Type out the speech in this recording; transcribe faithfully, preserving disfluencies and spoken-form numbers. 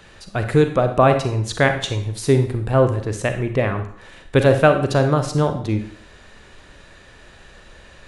I could, by biting and scratching, have soon compelled her to set me down, but I felt that I must not do